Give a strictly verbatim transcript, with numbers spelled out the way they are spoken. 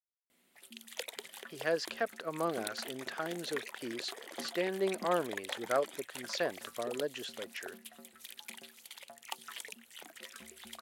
He has kept among us in times of peace standing armies without the consent of our legislature.